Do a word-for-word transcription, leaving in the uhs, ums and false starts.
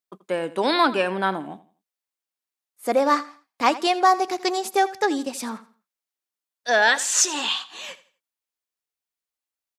ってどんなゲームなの？それは体験版で確認しておくといいでしょう。よし。